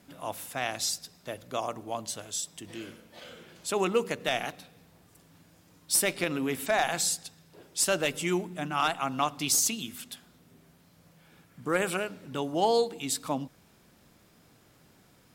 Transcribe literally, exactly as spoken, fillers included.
of fast that God wants us to do. So we'll look at that. Secondly, we fast so that you and I are not deceived. Brethren, the world is completely